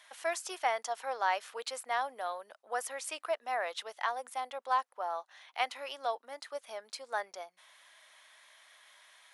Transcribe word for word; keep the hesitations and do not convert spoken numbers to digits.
The first event of her life, which is now known, was her secret marriage with Alexander Blackwell and her elopement with him to London.